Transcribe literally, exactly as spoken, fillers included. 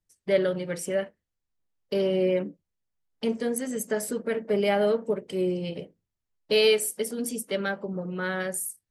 de la universidad. Eh, entonces está súper peleado porque es, es un sistema como más